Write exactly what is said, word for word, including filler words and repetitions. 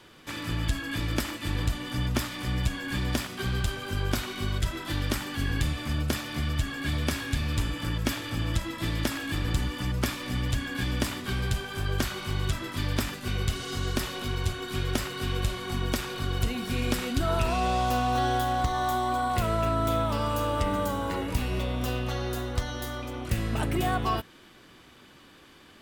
Μακριά από